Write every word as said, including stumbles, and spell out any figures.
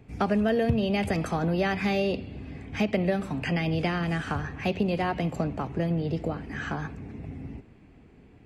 เอาเป็นว่าเรื่องนี้เนี่ยจันขออนุญาตให้ให้เป็นเรื่องของทนายนิด้านะคะให้พี่นิด้าเป็นคนตอบเรื่องนี้ดีกว่านะคะ